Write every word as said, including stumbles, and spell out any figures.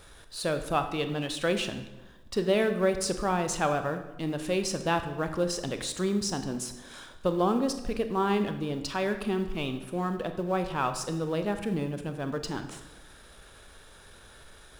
So thought the administration. To their great surprise, however, in the face of that reckless and extreme sentence, the longest picket line of the entire campaign formed at the White House in the late afternoon of November tenth.